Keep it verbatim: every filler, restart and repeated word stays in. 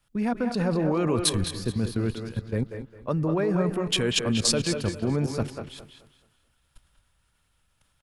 "We happen to have a word or two," said Mister Richards at length, on the way home from church on the subject of women's suffrage.